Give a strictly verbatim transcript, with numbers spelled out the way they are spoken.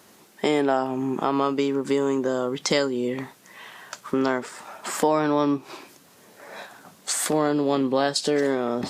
And um, I'm going to be reviewing the Retaliator from Nerf. four in one four in one blaster, uh,